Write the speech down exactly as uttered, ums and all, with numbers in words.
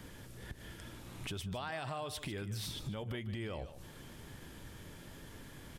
Just buy a house, kids. No big deal.